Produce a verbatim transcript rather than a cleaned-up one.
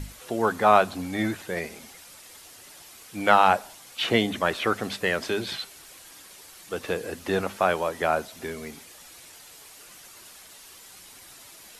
for God's new thing, not change my circumstances, but to identify what God's doing.